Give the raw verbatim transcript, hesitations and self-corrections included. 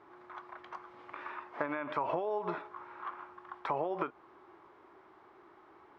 And then to hold, to hold the